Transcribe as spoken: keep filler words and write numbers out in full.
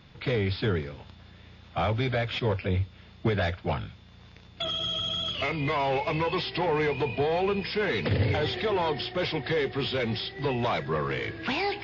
Okay, Serial. I'll be back shortly with Act One. And now, another story of the ball and chain, as Kellogg's Special K presents The Library. Well,